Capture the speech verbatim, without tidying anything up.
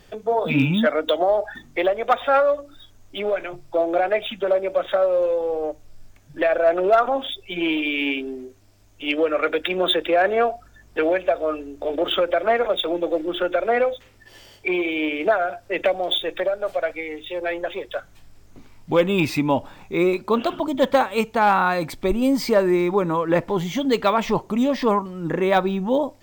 tiempo y uh-huh. se retomó el año pasado y bueno, con gran éxito el año pasado la reanudamos y, y bueno, repetimos este año de vuelta con concurso de terneros, el segundo concurso de terneros y nada, estamos esperando para que sea una linda fiesta. Buenísimo. Eh, contá un poquito esta, esta experiencia de, bueno, la exposición de caballos criollos reavivó